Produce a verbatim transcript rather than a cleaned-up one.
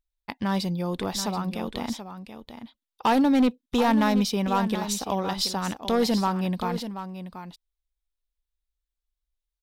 naisen joutuessa naisen vankeuteen. Joutuessa vankeuteen. Aino meni pian Aino naimisiin pian vankilassa naimisiin ollessaan toisen vangin kanssa.